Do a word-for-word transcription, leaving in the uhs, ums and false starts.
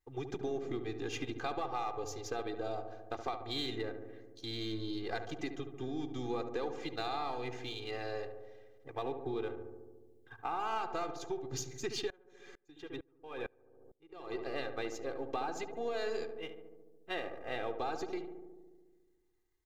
Muito bom o filme, acho que de cabo a rabo, assim, sabe? Da, da família, que arquitetou tudo até o final, enfim, é, é uma loucura. Ah, tá, desculpa, pensei que você tinha, você tinha me... Olha, então, é, é, mas é, o básico é, é, é, é, o básico é,